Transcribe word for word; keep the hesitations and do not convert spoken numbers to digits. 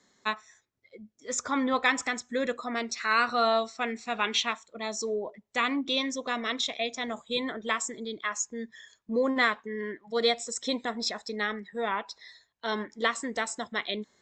es kommen nur ganz, ganz blöde Kommentare von Verwandtschaft oder so, dann gehen sogar manche Eltern noch hin und lassen in den ersten Monaten, wo jetzt das Kind noch nicht auf den Namen hört, ähm, lassen das nochmal ändern.